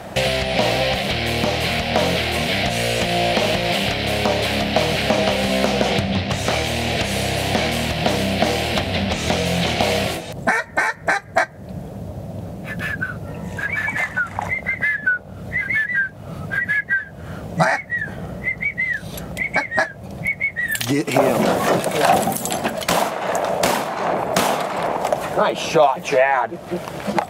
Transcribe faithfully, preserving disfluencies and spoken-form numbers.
Get him. Nice shot, Chad.